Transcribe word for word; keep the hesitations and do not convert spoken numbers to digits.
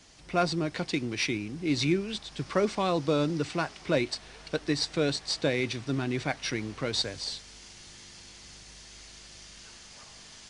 plasma cutting machine is used to profile burn the flat plate at this first stage of the manufacturing process.